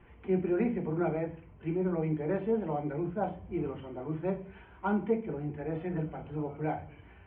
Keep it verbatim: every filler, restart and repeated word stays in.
que priorice por una vez primero los intereses de los andaluzas y de los andaluces antes que los intereses del Partido Popular.